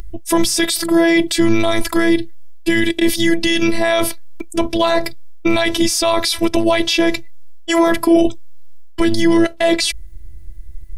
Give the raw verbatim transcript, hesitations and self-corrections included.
from sixth grade to ninth grade, dude, if you didn't have the black Nike socks with the white check, you weren't cool, but you were extra